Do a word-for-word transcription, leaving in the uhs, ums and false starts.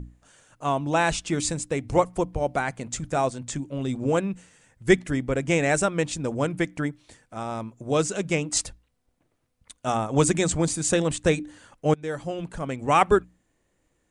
Um, last year, since they brought football back in two thousand two, only one victory. But again, as I mentioned, the one victory um, was against uh, was against Winston-Salem State on their homecoming. Robert